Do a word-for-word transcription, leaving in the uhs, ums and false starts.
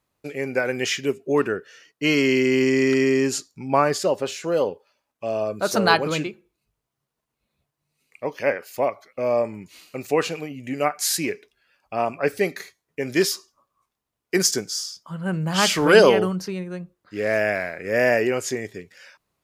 in that initiative order is myself, Ashrill. Um, That's so a nat twenty. You... Okay, fuck. Um, unfortunately, you do not see it. Um, I think in this instance, on a nat twenty, I don't see anything. Yeah, yeah, you don't see anything.